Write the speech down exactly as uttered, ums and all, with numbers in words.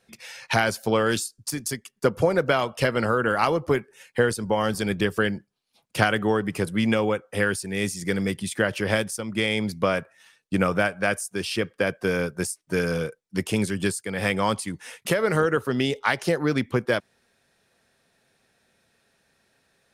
has flourished. To, to the point about Kevin Huerter, I would put Harrison Barnes in a different category because we know what Harrison is. He's going to make you scratch your head some games, but you know that that's the ship that the the the, the Kings are just going to hang on to. Kevin Huerter, for me, I can't really put that